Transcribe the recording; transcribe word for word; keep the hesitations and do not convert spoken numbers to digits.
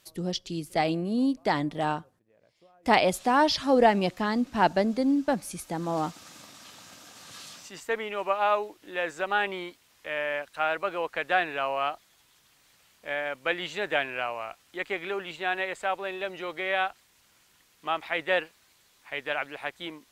و هەشتی زاینی دانرا. تا ئێستاش هەورامیەکان پابەندن بەم سیستەمەوە. سیستەمی نۆبە ئاو لە زمانی قاربەگەوە کە دانراوە بە لیژنە دانراوە. یەکێک لەو لیژنانە ئێستا بڵێن لەم جۆگەیە مام حەیدەر حەیدەر عەبدولحەکیم